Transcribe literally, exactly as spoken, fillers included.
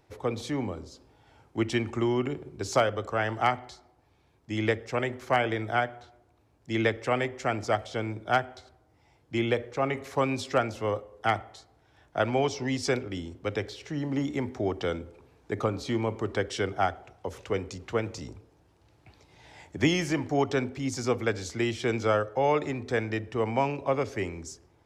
consumers, which include the Cybercrime Act, the Electronic Filing Act, the Electronic Transaction Act, the Electronic Funds Transfer Act, and most recently, but extremely important, the Consumer Protection Act of twenty twenty. These important pieces of legislation are all intended to, among other things,